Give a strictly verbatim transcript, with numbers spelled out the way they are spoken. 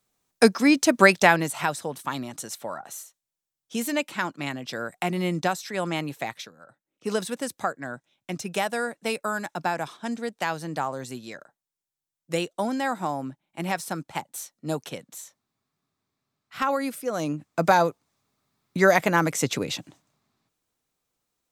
agreed to break down his household finances for us. He's an account manager at an industrial manufacturer. He lives with his partner, and together they earn about one hundred thousand dollars a year. They own their home and have some pets, no kids. How are you feeling about your economic situation?